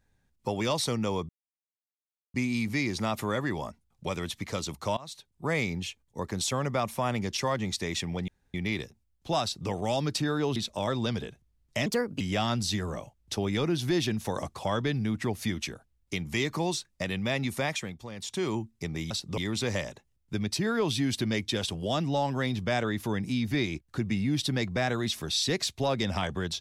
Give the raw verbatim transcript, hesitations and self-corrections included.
But we also know a B E V is not for everyone, whether it's because of cost, range, or concern about finding a charging station when you need it. Plus, the raw materials are limited. Enter Beyond Zero, Toyota's vision for a carbon-neutral future. In vehicles and in manufacturing plants, too, in the years ahead. The materials used to make just one long-range battery for an E V could be used to make batteries for six plug-in hybrids